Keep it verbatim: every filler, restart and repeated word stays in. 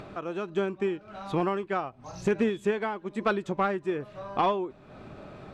रजत जयंती स्मरणिका से से गाँ कुचिपाली छपा है।